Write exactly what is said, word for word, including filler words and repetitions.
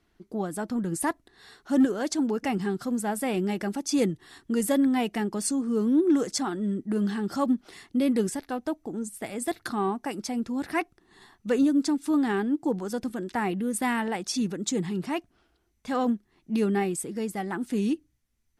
của giao thông đường sắt. Hơn nữa, trong bối cảnh hàng không giá rẻ ngày càng phát triển, người dân ngày càng có xu hướng lựa chọn đường hàng không, nên đường sắt cao tốc cũng sẽ rất khó cạnh tranh thu hút khách. Vậy nhưng trong phương án của Bộ Giao thông Vận tải đưa ra lại chỉ vận chuyển hành khách. Theo ông, điều này sẽ gây ra lãng phí.